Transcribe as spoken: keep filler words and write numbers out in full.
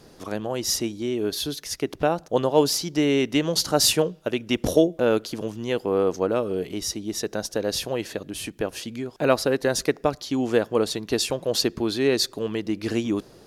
Vraiment essayer euh, ce skatepark. On aura aussi des démonstrations avec des pros euh, qui vont venir euh, voilà, euh, essayer cette installation et faire de superbes figures. Alors ça va être un skatepark qui est ouvert. Voilà, c'est une question qu'on s'est posée. Est-ce qu'on met des grilles au